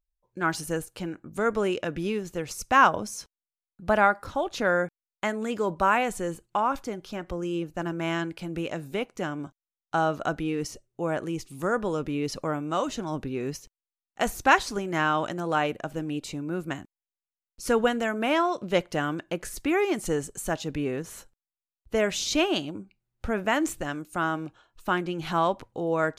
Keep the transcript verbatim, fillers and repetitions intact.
narcissists can verbally abuse their spouse, but our culture and legal biases often can't believe that a man can be a victim of abuse, or at least verbal abuse or emotional abuse, especially now in the light of the Me Too movement. So when their male victim experiences such abuse, their shame prevents them from finding help or